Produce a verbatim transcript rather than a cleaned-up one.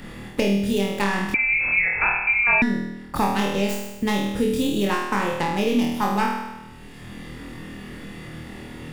เป็นเพียงการของ ไอ เอส ในพื้นที่อิรักไปแต่ไม่ได้หมายความว่า